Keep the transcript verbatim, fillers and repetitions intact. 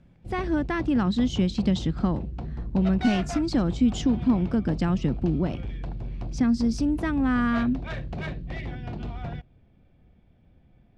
在和大体老师学习的时候，我们可以亲手去触碰各个教学部位，像是心脏啦、